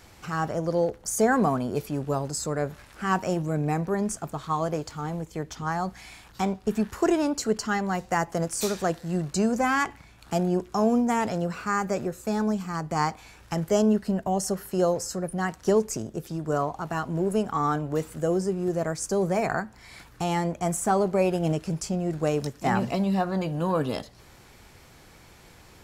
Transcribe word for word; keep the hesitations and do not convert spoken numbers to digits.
have a little ceremony, if you will, to sort of have a remembrance of the holiday time with your child. And if you put it into a time like that, then it's sort of like you do that and you own that and you had that, your family had that, and then you can also feel sort of not guilty, if you will, about moving on with those of you that are still there and, and celebrating in a continued way with them. And you, and you haven't ignored it.